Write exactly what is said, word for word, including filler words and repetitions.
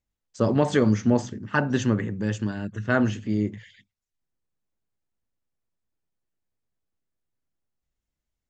سواء مصري او مش مصري، محدش ما بيحبهاش، ما تفهمش في ايه.